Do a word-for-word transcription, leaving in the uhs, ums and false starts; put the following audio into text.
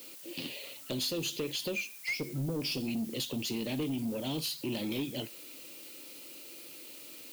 Els seus textos molt sovint es consideraren immorals i la llei els